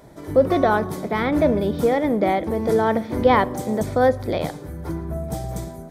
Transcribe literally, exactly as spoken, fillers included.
Put the dots randomly here and there with a lot of gaps in the first layer.